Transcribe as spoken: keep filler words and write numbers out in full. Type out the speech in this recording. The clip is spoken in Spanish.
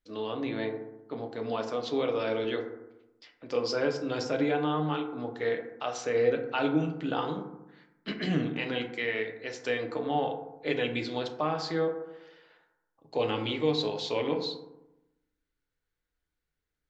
desnudan y ven, como que muestran su verdadero yo. Entonces, no estaría nada mal como que hacer algún plan en el que estén como en el mismo espacio, con amigos o solos,